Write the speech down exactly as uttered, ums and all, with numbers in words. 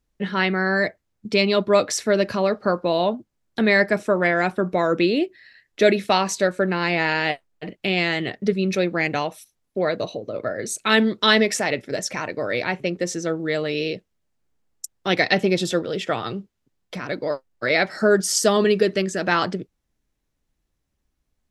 Oppenheimer, Daniel Brooks for The Color Purple, America Ferrera for Barbie, Jodie Foster for Nyad, and Davine Joy Randolph for The Holdovers. I'm I'm excited for this category. I think this is a really, like, I think it's just a really strong category. I've heard so many good things about